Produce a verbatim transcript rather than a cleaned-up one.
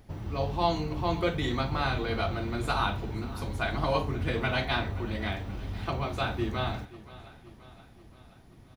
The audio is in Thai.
เราห้องห้องก็ดีมากๆเลยแบบมันมันสะอาดผมสงสัยมากว่าคุณเทรนพนักงานของคุณยังไงทำความสะอาดดีมาก